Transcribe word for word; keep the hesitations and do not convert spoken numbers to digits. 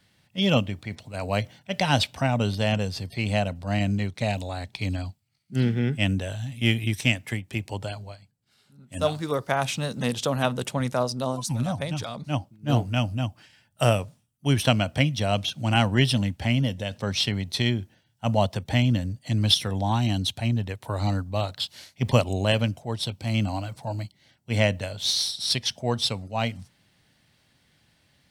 And you don't do people that way. That guy's proud as that as if he had a brand new Cadillac, you know. Mm-hmm. And uh, you, you can't treat people that way. Some know? people are passionate and they just don't have the twenty thousand dollars to no, a paint no, job. No, no, no, no. Uh, we was talking about paint jobs. When I originally painted that first Chevy two, I bought the paint and, and Mister Lyons painted it for a hundred bucks. He put eleven quarts of paint on it for me. We had uh, six quarts of white